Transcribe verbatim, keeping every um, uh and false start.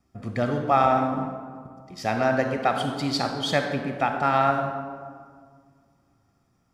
Buddha rupa. Di sana ada kitab suci satu set Tipitaka.